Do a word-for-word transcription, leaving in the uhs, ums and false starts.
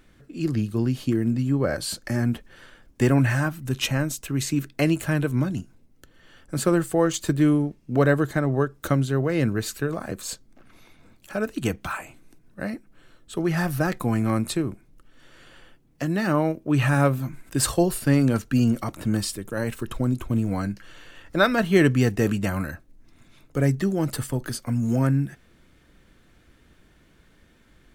illegally here in the U S, and they don't have the chance to receive any kind of money. And so they're forced to do whatever kind of work comes their way and risk their lives. How do they get by, right? So we have that going on too. And now we have this whole thing of being optimistic, right, for twenty twenty-one. And I'm not here to be a Debbie Downer, but I do want to focus on one